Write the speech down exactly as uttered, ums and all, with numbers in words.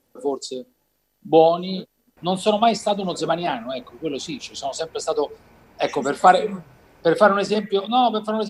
forse buoni. Non sono mai stato uno zemaniano, ecco, quello sì, ci sono sempre stato, ecco, per fare, per fare un esempio, no, per fare un